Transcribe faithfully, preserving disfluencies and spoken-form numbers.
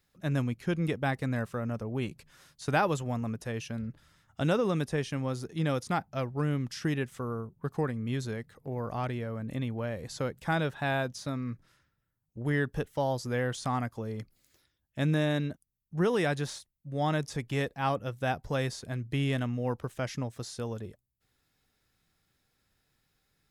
and then we couldn't get back in there for another week. So that was one limitation. Another limitation was, you know, it's not a room treated for recording music or audio in any way. So it kind of had some weird pitfalls there sonically. And then really I just wanted to get out of that place and be in a more professional facility.